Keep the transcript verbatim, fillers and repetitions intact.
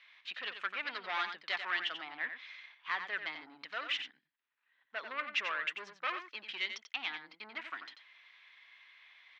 She could have forgiven the want of deferential manner, had there been any devotion. But Lord George was both impudent and indifferent.